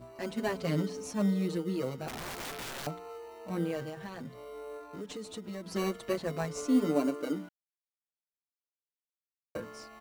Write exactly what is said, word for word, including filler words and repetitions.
and to that end some use a wheel about or near their hand, which is to be observed better by seeing one of them.